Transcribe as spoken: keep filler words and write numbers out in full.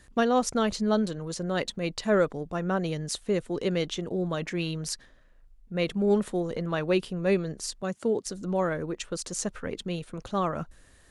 My last night in London was a night made terrible by Mannion's fearful image in all my dreams, made mournful in my waking moments by thoughts of the morrow which was to separate me from Clara.